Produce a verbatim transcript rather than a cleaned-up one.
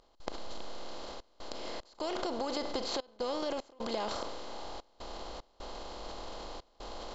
сколько будет пятьсот долларов в рублях